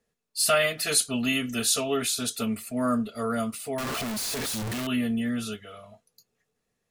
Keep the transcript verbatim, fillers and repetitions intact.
Scientists believe the Solar System formed around four point six billion years ago.